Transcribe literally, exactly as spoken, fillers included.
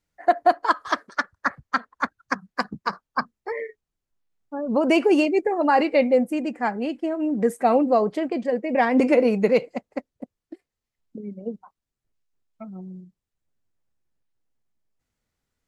वो देखो, ये भी तो हमारी टेंडेंसी दिखा रही है कि हम डिस्काउंट वाउचर के चलते ब्रांड खरीद रहे हैं। नहीं नहीं। हाँ।